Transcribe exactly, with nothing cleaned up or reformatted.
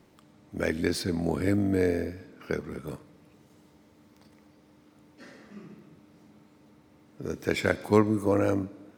مجلس مهم خبرگان و تشکر میکنم